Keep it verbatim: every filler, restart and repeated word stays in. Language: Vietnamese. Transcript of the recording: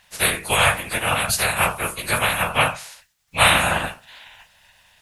thì qua những cái đó em sẽ học được những cái bài học đó mà